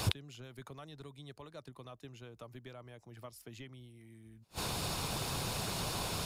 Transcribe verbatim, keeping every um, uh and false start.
w tym, że wykonanie drogi nie polega tylko na tym, że tam wybieramy jakąś warstwę ziemi,